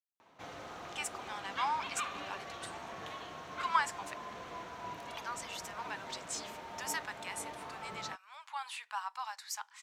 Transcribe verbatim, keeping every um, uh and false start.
Qu'est-ce qu'on met en avant? Est-ce qu'on peut parler de tout? Comment est-ce qu'on fait? Et donc c'est justement bah, l'objectif de ce podcast, c'est de vous donner déjà mon point de vue par rapport à tout ça.